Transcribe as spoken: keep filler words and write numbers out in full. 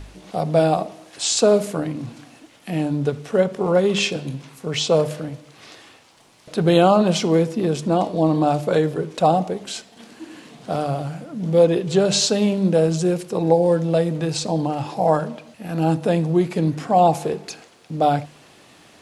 about suffering and the preparation for suffering. To be honest with you, it's not one of my favorite topics, uh, but it just seemed as if the Lord laid this on my heart, and I think we can profit by